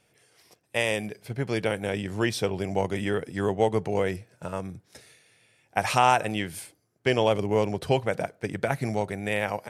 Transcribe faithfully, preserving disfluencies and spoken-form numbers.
And for people who don't know, you've resettled in Wagga. You're you're a Wagga boy um, at heart, and you've been all over the world, and we'll talk about that. But you're back in Wagga now,